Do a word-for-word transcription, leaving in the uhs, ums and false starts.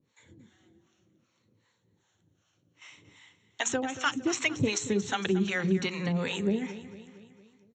And so I thought, just in case there's somebody here who didn't know either,